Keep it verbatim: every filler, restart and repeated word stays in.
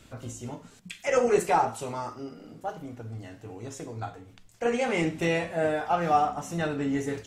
tantissimo. Ero pure scarso, ma mh, fate finta di niente voi, assecondatevi. Praticamente eh, aveva assegnato degli esercizi